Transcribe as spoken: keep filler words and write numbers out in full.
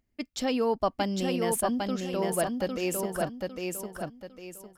ಇಚ್ಛಯೋಪಪನ್ನೇನ ಸಂತುಷ್ಟೋ ವರ್ತತೆ ಸುಖಂ